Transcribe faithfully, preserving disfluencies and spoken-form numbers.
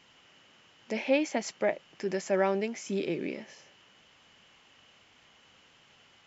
the haze has spread to the surrounding sea areas